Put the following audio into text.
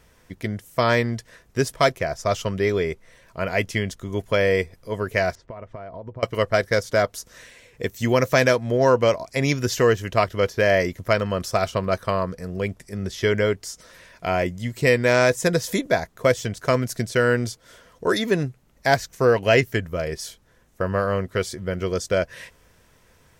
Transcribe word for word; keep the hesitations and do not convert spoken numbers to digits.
You can find this podcast, Slash Film Daily, on iTunes, Google Play, Overcast, Spotify, all the popular podcast apps. If you want to find out more about any of the stories we talked about today, you can find them on slash film dot com and linked in the show notes. Uh, you can uh, send us feedback, questions, comments, concerns, or even ask for life advice from our own Chris Evangelista.